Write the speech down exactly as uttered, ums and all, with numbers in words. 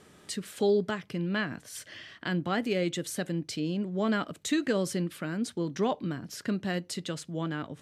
to fall back in maths. And by the age of seventeen, one out of two girls in France will drop maths compared to just one out of